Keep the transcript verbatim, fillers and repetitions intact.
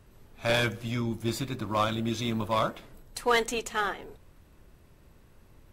Have you visited the Riley Museum of Art? Twenty times.